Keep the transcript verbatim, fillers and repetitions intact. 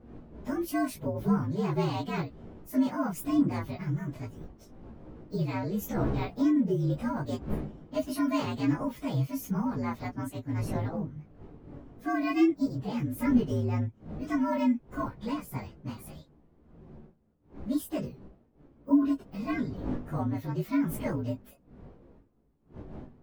De körs på vanliga vägar som är avstängda för annan trafik. I rally startar en bil i taget eftersom vägarna ofta är för smala för att man ska kunna köra om. Föraren är inte ensam i bilen utan har en kartläsare med sig. Visste du? Ordet rally kommer från det franska ordet